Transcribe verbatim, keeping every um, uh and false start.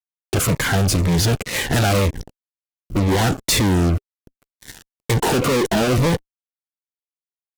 different kinds of music, and I want to incorporate all of it